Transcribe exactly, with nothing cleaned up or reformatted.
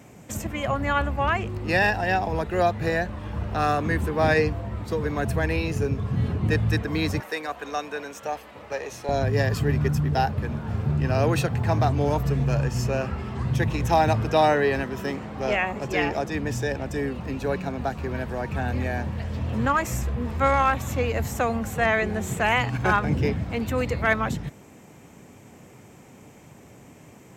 To be on the Isle of Wight? Yeah, yeah. Well, I grew up here, uh, moved away sort of in my twenties, and did did the music thing up in London and stuff. But it's uh, yeah, it's really good to be back, and you know, I wish I could come back more often, but it's uh, tricky tying up the diary and everything. But yeah, I do yeah. I do miss it, and I do enjoy coming back here whenever I can. Yeah. Nice variety of songs there in the set. Um, Thank you. Enjoyed it very much.